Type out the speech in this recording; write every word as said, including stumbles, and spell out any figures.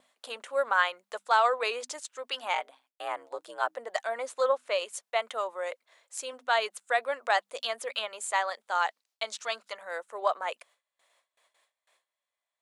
came to her mind, the flower raised its drooping head, and, looking up into the earnest little face bent over it, seemed by its fragrant breath to answer Annie's silent thought, and strengthen her for what might.